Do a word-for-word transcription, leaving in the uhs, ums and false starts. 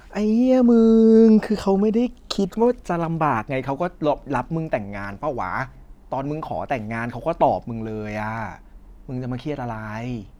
ไอ้เหี้ยมึงคือเขาไม่ได้คิดว่าจะลำบากไงเขาก็รับมึงแต่งงานเป้าวะตอนมึงขอแต่งงานเขาก็ตอบมึงเลยอะมึงจะมาเครียดอะไร